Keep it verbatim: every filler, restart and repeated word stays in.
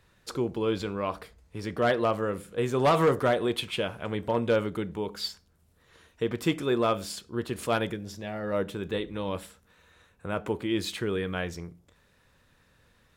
School blues and rock. He's a great lover of, he's a lover of great literature, and we bond over good books. He particularly loves Richard Flanagan's Narrow Road to the Deep North, and that book is truly amazing.